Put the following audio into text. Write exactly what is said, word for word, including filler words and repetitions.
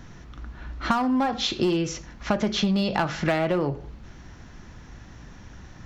How much is Fettuccine Alfredo?